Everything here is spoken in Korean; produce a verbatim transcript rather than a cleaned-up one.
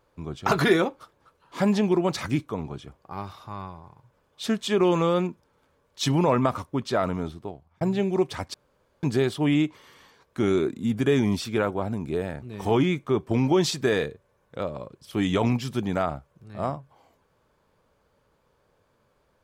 거죠. 아 그래요? 한진그룹은 자기 건 거죠. 아하. 실제로는 지분을 얼마 갖고 있지 않으면서도 한진그룹 자체 이제 소위 그 이들의 은식이라고 하는 게 네. 거의 그 봉건 시대 어, 소위 영주들이나 네. 어?